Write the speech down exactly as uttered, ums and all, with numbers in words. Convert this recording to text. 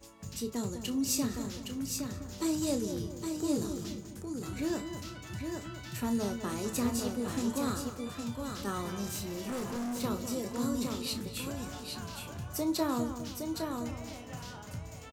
既到了中夏，半夜里半夜冷不冷热热，穿了白加基布汉褂，到那些月光照夜高雅上去，遵照遵照。